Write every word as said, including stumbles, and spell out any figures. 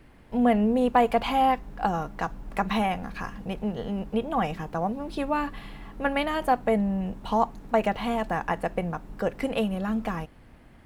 เหมือนมีไปกระแทกกับกำแพงอะค่ะนิดนิดหน่อยค่ะแต่ว่าไม่คิดว่ามันไม่น่าจะเป็นเพราะไปกระแทกแต่อาจจะเป็นแบบเกิดขึ้นเองในร่างกาย